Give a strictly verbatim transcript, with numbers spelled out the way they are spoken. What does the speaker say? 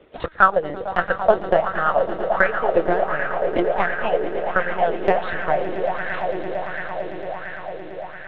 to Providence as a close-up model, breaking the runway and campaign for renowned fashion praise.